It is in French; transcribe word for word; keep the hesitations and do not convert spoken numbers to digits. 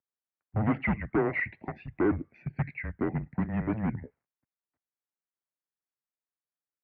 L'ouverture du parachute principal s'effectue par une poignée manuellement.